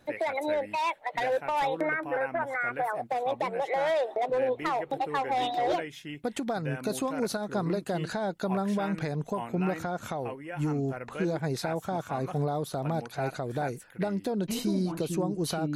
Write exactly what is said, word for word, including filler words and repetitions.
เพื่อนน้ำเงินแตกแล้วก็เลยปล่อยน้ำเลยท่วมนาแล้วแต่ไม่จัดหมดเลยแล้วบ่มีเข้าไม่ได้เข้าแพงเลยปัจจุบันกระทรวงอุตสาหกรรมและการค้ากำลังวางแผนควบคุมราคาข้าวอยู่เพื่อให้ชาวค้าขายของเราสามารถขายข้าวได้ดังเจ้าหน้าที่กระทรวงอุตสาห